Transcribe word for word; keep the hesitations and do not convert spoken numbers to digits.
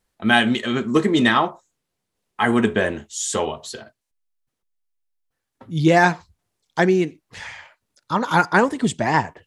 I'm at me. Look at me now. I would have been so upset. Yeah. I mean, I don't, I don't think it was bad.